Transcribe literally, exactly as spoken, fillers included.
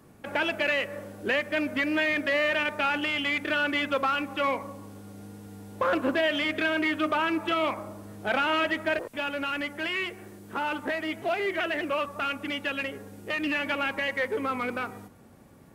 कल करे, लेकिन जिन्हें देर अकाली लीडरां दी जुबान चों, पंथ दे लीडरां दी जुबान चों राज कर गल ना निकली, खालसे दी कोई गल हिंदुस्तान च नहीं चलनी। इन्नियां गल्लां कह के क्षमा मंगदा।